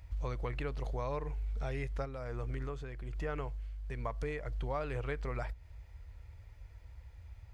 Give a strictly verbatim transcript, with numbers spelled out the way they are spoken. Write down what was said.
o de cualquier otro jugador. Ahí está la de dos mil doce de Cristiano, de Mbappé, actuales, retro, las